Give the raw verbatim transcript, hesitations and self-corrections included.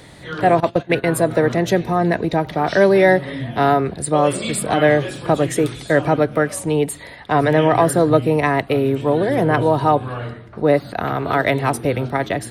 That'll help with maintenance of the retention pond that we talked about earlier, um, as well as just other public safety or public works needs. Um, and then we're also looking at a roller, and that will help with um, our in-house paving projects.